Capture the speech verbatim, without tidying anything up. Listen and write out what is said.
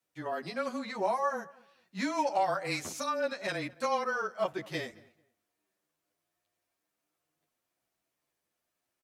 you are. And you know who you are? You are a son and a daughter of the King.